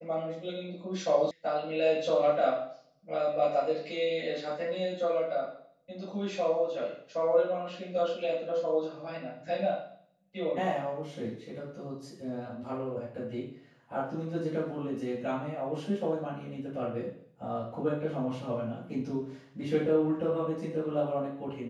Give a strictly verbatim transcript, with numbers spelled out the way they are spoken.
মানুষগুলো কিন্তু খুবই সহজ তাল মিলায়ে চলাটা বা বা তাদেরকে সাথে নিয়ে চলাটা কিন্তু খুবই সহজ হয়। শহরের মানুষ কিন্তু আসলে এতটা সহজ হয় না, তাই না? কি বলো? হ্যাঁ, অবশ্যই। সেটা তো হচ্ছে অ্যা ভালো একটা দিক। আর তুমি তো যেটা বললে যে গ্রামে অবশ্যই সবাই মানিয়ে নিতে পারবে। আ খুব একটা সমস্যা হবে না। কিন্তু বিষয়টা উল্টোভাবে চিন্তা করলে আবার অনেক কঠিন।